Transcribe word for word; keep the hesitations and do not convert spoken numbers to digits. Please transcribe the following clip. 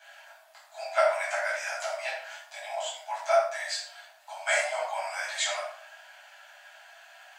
cumpla con esta calidad también. Tenemos importantes convenios con la Dirección